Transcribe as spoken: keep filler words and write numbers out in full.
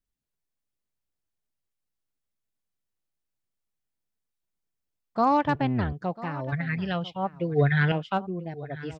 ก็ถ้าเป็นหนังเก่าๆอะนะคะที่เราชอบดูนะคะเราชอบดูแนวประวัติ